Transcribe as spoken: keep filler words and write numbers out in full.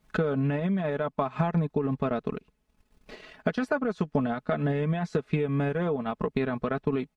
că Neemia era paharnicul împăratului. Aceasta presupunea ca Neemia să fie mereu în apropierea împăratului